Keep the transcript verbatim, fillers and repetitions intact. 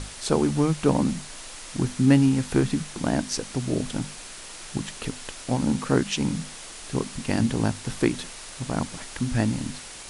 So we worked on, with many a furtive glance at the water, which kept on encroaching till it began to lap the feet of our black companions.